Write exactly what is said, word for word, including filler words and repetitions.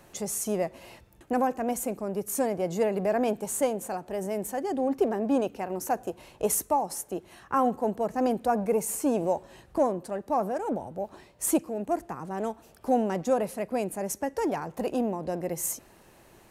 successive. Una volta messi in condizione di agire liberamente senza la presenza di adulti, i bambini che erano stati esposti a un comportamento aggressivo contro il povero Bobo si comportavano con maggiore frequenza rispetto agli altri in modo aggressivo.